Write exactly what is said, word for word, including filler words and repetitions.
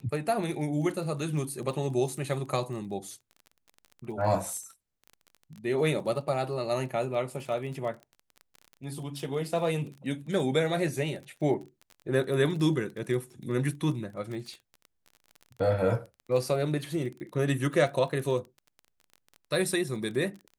Eu falei, tá, o Uber tá só dois minutos. Eu boto a mão no bolso, minha chave do carro tá no bolso. Deu, Nossa. Deu, hein, ó, bota a parada lá, lá em casa, larga sua chave e a gente vai. Nisso o Guto chegou e a gente tava indo. E o meu Uber era uma resenha. Tipo, eu, eu lembro do Uber, eu, tenho, eu lembro de tudo, né, obviamente. Aham. Eu só lembro dele, tipo assim, ele- quando ele viu que era Coca, ele falou: Tá isso aí, vocês vão beber?